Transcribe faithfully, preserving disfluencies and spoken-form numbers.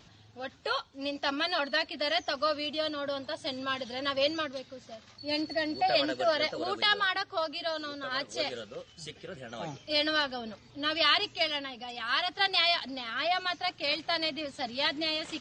ಒಟ್ಟು ನಿನ್ ತಮ್ಮನ ಹೊಡೆದಾಕಿದ್ದಾರೆ, ತಗೋ ವಿಡಿಯೋ ನೋಡು ಅಂತ ಸೆಂಡ್ ಮಾಡಿದ್ರೆ ನಾವೇನ್ ಮಾಡ್ಬೇಕು ಸರ್? ಎಂಟು ಗಂಟೆ ಎಂಟೂವರೆ ಊಟ ಮಾಡಕ್ ಹೋಗಿರೋನವನು ಆಚೆ ಹೆಣವಾಗವನು. ನಾವ್ ಯಾರಿಗ್ ಕೇಳೋಣ ಈಗ? ಯಾರ ಹತ್ರ ನ್ಯಾಯ ನ್ಯಾಯ ಮಾತ್ರ ಕೇಳ್ತಾನೆ ಇದೀವಿ, ಸರಿಯಾದ ನ್ಯಾಯ